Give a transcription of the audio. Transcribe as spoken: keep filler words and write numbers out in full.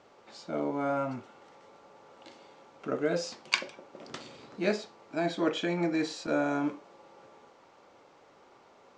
So um, progress. Yes, thanks for watching this um,